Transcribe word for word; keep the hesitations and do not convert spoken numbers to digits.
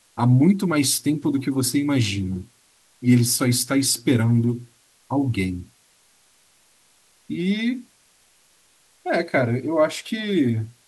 há muito mais tempo do que você imagina. E ele só está esperando alguém. E, é, cara, eu acho que.